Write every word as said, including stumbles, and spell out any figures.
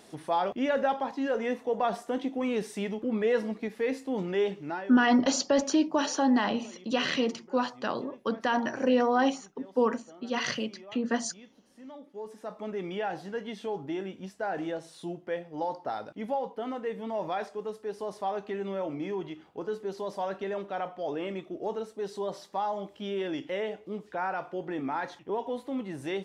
do Faro, e a partir dali ele ficou bastante conhecido, o mesmo que fez turnê na... Mae'n ysbyty gwasanaeth iechyd gwladol o dan reolaeth bwrdd iechyd prifysgol. Se não fosse essa pandemia, a agenda de show dele estaria super lotada. E voltando a Devil Novaes, que outras pessoas falam que ele não é humilde, outras pessoas falam que ele é um cara polêmico, outras pessoas falam que ele é um cara problemático. Eu costumo dizer